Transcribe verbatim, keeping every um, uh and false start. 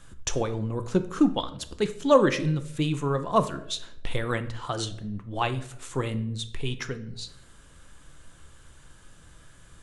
toil nor clip coupons, but they flourish in the favor of others, parent, husband, wife, friends, patrons.